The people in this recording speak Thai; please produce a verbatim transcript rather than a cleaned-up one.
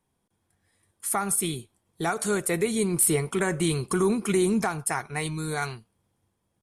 ฟังสิ แล้วเธอจะได้ยินเสียงกระดิ่งกรุ้งกริ้งดังจากในเมือง